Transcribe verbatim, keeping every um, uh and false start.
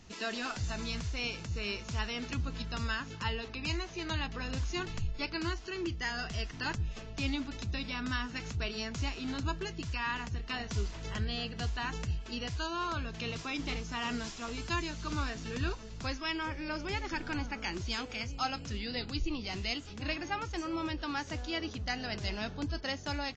también se, se, se adentre un poquito más a lo que viene siendo la producción, ya que nuestro invitado Héctor tiene un poquito ya más de experiencia y nos va a platicar acerca de sus anécdotas y de todo lo que le puede interesar a nuestro auditorio. ¿Cómo ves, Lulu? Pues bueno, los voy a dejar con esta canción que es All Up To You de Wisin y Yandel, y regresamos en un momento más aquí a Digital noventa y nueve punto tres, solo